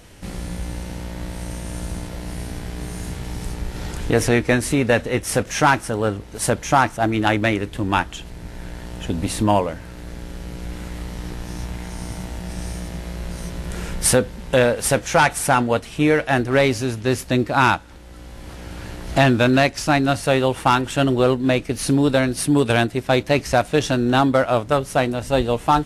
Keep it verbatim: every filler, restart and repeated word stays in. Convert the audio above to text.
Yeah, so you can see that it subtracts a little, subtracts, I mean I made it too much. It should be smaller. Sub, uh, subtracts somewhat here and raises this thing up. And the next sinusoidal function will make it smoother and smoother. And if I take sufficient number of those sinusoidal functions,